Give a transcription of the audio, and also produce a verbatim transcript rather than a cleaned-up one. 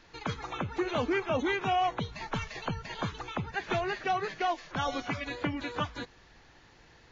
Here we go, here we go, here we go. Let's go, let's go, let's go. Now we're kicking it to the top.